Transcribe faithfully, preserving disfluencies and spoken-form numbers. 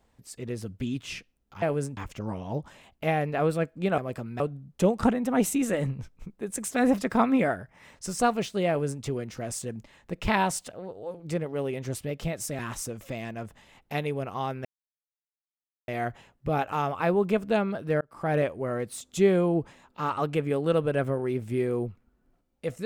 It's, it is a beach. I was after all. And I was like, you know, I'm like, don't cut into my season. It's expensive to come here. So selfishly, I wasn't too interested. The cast didn't really interest me. I can't say I'm a massive fan of anyone on there. But um, I will give them their credit where it's due. Uh, I'll give you a little bit of a review. If this